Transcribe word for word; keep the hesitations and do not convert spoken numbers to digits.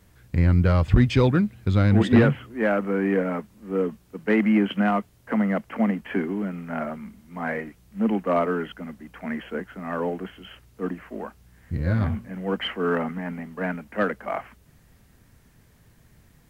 And uh, three children, as I understand? Well, yes, yeah. The, uh, the, the baby is now coming up twenty-two, and um, my middle daughter is going to be twenty-six, and our oldest is thirty-four. Yeah. And, and works for a man named Brandon Tartikoff.